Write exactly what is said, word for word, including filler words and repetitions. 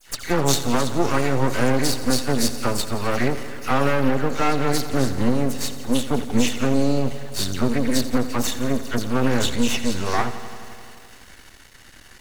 Czechosłowaków, a jeho éry jsme se distancovali, ale nedokázali jsme změnit způsob myšlení z doby, kdy jsme patřili k takzvané říši zla,